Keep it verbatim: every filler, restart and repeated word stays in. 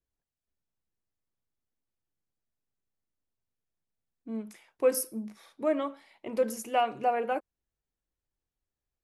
Mm, Pues uf, bueno, entonces la, la verdad